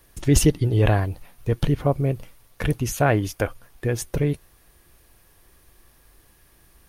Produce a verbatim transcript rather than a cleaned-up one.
visit in Iran, the Pre-Problem criticized the strict